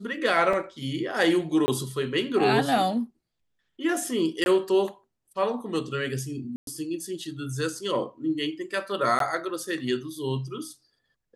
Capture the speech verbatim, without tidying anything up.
brigaram aqui, aí o grosso foi bem grosso. Ah, não. E assim, eu tô falando com o meu outro amigo, assim, no seguinte sentido, dizer assim, ó, ninguém tem que aturar a grosseria dos outros,